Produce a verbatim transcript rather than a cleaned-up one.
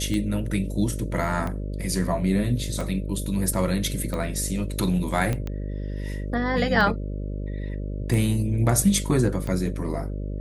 não tem custo pra reservar o mirante, só tem custo no restaurante que fica lá em cima, que todo mundo vai. Ah, legal. Tem bastante coisa pra fazer por lá.